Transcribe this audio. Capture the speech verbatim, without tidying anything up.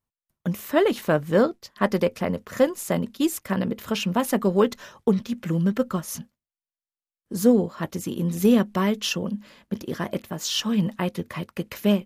Und völlig verwirrt hatte der kleine Prinz seine Gießkanne mit frischem Wasser geholt und die Blume begossen. So hatte sie ihn sehr bald schon mit ihrer etwas scheuen Eitelkeit gequält.